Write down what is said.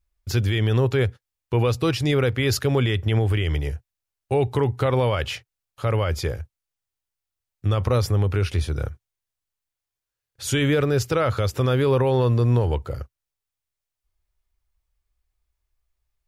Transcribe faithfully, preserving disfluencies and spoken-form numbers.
двадцать две минуты по восточноевропейскому летнему времени. Округ Карловач, Хорватия. Напрасно мы пришли сюда. Суеверный страх остановил Роланда Новака.